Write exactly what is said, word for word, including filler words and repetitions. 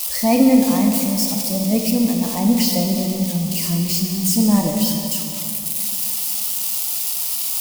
prägenden Einfluss auf die Entwicklung einer eigenständigen amerikanischen Nationalliteratur.